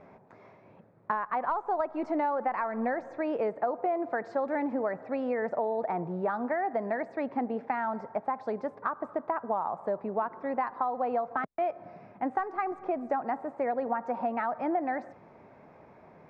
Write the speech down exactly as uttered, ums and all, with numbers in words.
Uh, I'd also like you to know that our nursery is open for children who are three years old and younger. The nursery can be found, it's actually just opposite that wall. So if you walk through that hallway, you'll find it. And sometimes kids don't necessarily want to hang out in the nursery.